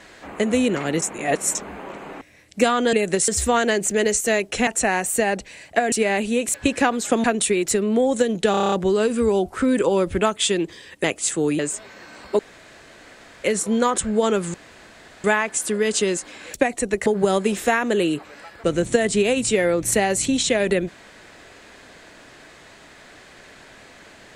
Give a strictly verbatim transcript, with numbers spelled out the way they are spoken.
in the United States. Ghana, the Finance Minister Keta said earlier he, he comes from a country to more than double overall crude oil production next four years. Is not one of rags to riches expected the wealthy family, but the thirty-eight-year-old says he showed him